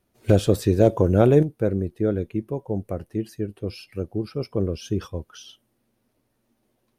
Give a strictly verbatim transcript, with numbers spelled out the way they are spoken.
La sociedad con Allen permitió al equipo compartir ciertos recursos con los Seahawks.